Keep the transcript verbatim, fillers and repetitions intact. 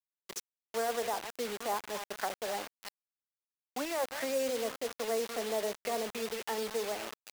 wherever that student's at, Mister President. We are creating a situation that is going to be the undoing